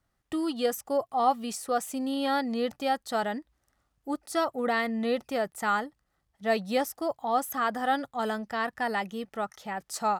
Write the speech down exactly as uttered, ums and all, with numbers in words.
Two यसको अविश्वसनीय नृत्य चरण, उच्च उडान नृत्य चाल र यसको असाधारण अलङ्कारका लागि प्रख्यात छ।